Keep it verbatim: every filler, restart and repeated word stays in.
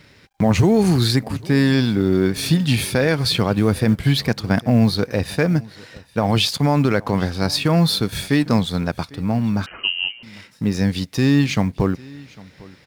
Bonjour, vous écoutez le Fil du Fer sur Radio F M plus quatre-vingt-onze F M. L'enregistrement de la conversation se fait dans un appartement marqué. Mes invités, Jean-Paul